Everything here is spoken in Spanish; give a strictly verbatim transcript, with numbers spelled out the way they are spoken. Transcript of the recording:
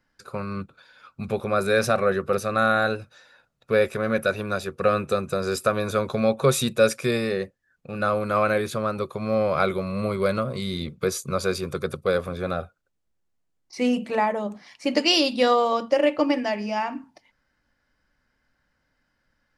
con un poco más de desarrollo personal, puede que me meta al gimnasio pronto, entonces también son como cositas que una a una van a ir sumando como algo muy bueno y pues no sé, siento que te puede funcionar. Sí, claro. Siento que yo te recomendaría